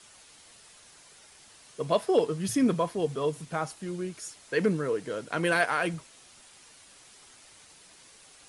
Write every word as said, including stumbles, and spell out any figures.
The Buffalo, have you seen the Buffalo Bills the past few weeks? They've been really good. I mean, I, I